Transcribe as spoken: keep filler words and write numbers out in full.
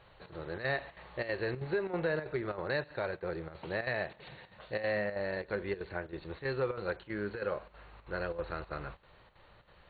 ですのでね、えー、全然問題なく今もね、使われておりますね。えー、これ ビーエルさんじゅういち の製造番号がきゅうゼロななごさんさんなな。